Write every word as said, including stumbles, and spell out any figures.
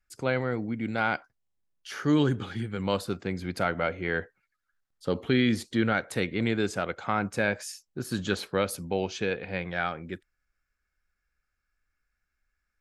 disclaimer, we do not truly believe in most of the things we talk about here. So please do not take any of this out of context. This is just for us to bullshit, hang out, and get